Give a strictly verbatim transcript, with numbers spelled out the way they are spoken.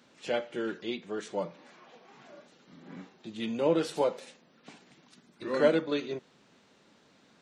chapter eight, verse one. Did you notice what incredibly... In-